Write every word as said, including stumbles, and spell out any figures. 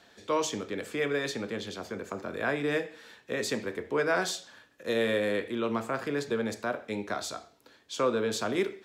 tos, si no tienes fiebre, si no tienes sensación de falta de aire, eh, siempre que puedas. Eh, y los más frágiles deben estar en casa. Solo deben salir